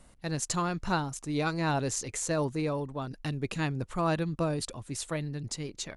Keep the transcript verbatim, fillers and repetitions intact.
And as time passed, the young artist excelled the old one and became the pride and boast of his friend and teacher.